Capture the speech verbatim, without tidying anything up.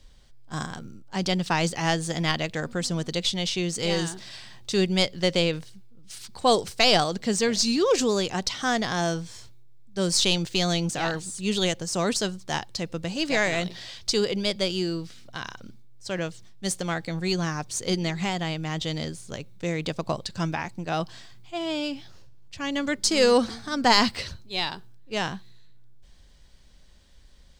um, identifies as an addict or a person with addiction issues is yeah. to admit that they've, quote, failed, because there's usually a ton of those shame feelings yes. are usually at the source of that type of behavior. Definitely. And to admit that you've um, sort of missed the mark and relapse in their head, I imagine, is like very difficult to come back and go, hey, try number two, I'm back. Yeah. Yeah.